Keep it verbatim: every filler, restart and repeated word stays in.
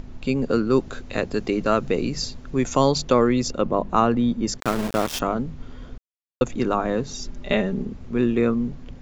Taking a look at the database, we found stories about Ali Iskandar Shah, Joseph Elias, and William